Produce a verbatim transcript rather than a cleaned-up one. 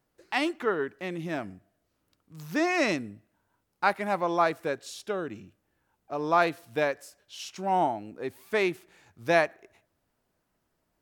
anchored in him, then I can have a life that's sturdy, a life that's strong, a faith that